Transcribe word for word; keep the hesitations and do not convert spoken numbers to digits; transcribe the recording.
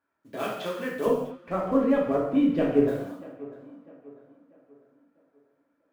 Dark chocolate ᱫᱚ truffle ᱨᱮᱭᱟᱜ ᱵᱟᱹᱲᱛᱤ ᱡᱟᱸᱜᱮ ᱫᱟᱨᱟᱢᱟ।